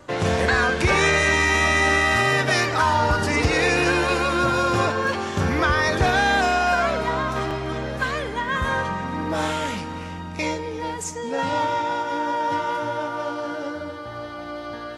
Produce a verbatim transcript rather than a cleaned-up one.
And I'll give it all to you, my love, my love, my endless love.